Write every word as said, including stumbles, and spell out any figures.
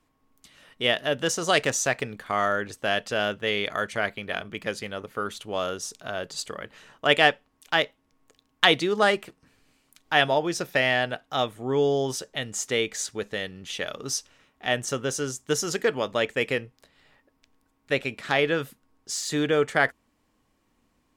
Yeah, uh, this is like a second card that uh, they are tracking down because, you know, the first was uh, destroyed. Like, I, I, I do like, I am always a fan of rules and stakes within shows. And so this is, this is a good one. Like, they can, they can kind of pseudo track